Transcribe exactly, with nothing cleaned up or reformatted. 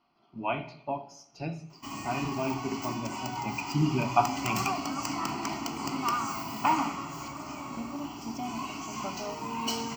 White-Box-Test teilweise von der Perspektive abhängt.